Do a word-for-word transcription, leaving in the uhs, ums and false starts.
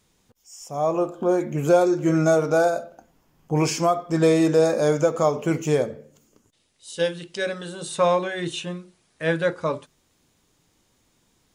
Sağlıklı, güzel günlerde buluşmak dileğiyle Evde Kal Türkiye. Sevdiklerimizin sağlığı için evde kal.